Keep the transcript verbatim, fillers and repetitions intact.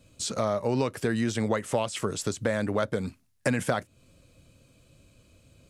Uh, oh, look, they're using white phosphorus, this banned weapon. And in fact,